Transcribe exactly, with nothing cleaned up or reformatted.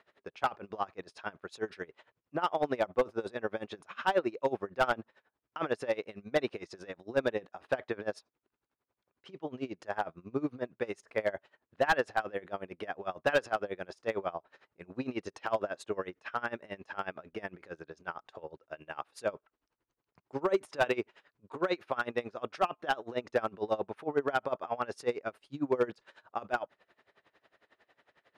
the chop and block, it is time for surgery. Not only are both of those interventions highly overdone, I'm going to say in many cases they have limited effectiveness. People need to have movement-based care. That is how they're going to get well. That is how they're going to stay well. And we need to tell that story time and time again because it is not told enough. So, great study, great findings. I'll drop that link down below. Before we wrap up, I want to say a few words about